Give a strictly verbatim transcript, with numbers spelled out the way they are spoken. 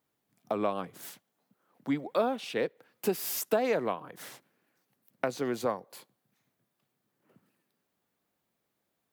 alive. We worship to stay alive as a result.